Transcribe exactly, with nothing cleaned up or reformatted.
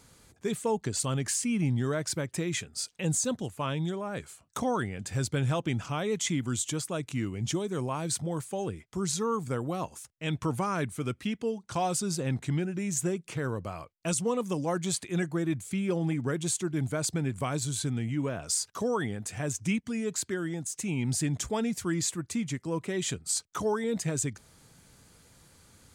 They focus on exceeding your expectations and simplifying your life. Corient has been helping high achievers just like you enjoy their lives more fully, preserve their wealth, and provide for the people, causes, and communities they care about. As one of the largest integrated fee-only registered investment advisors in the U S, Corient has deeply experienced teams in twenty-three strategic locations. Corient has ex-